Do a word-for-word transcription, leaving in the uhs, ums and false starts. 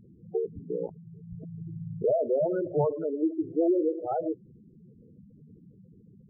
Yeah, the only important and we could go with it. I just